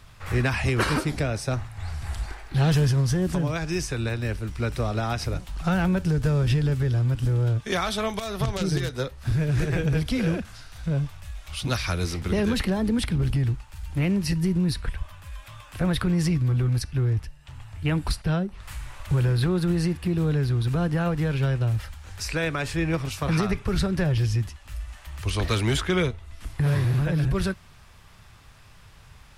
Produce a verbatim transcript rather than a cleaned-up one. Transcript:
ينحي في كاسة عشرة سنسيطة فما واحد يسأل هنا في البلاتو على عشرة أنا عمت له توا شي لابيل عمت له إيه عشرة من بعد فما زيادة بالكيلو مش نحى لازم بالكيلو المشكلة عندي مشكلة بالكيلو يعني أنت تزيد مسكلو فما شكون يزيد من المسكلوات ينقص تاي ولا زوز ويزيد كيلو ولا زوز بعد يعاود يرجع يضعف سلايم عشرين يخرج فرحان نزيدك برسنتاج زيدي برسنتاج مسكلة البرسنتاج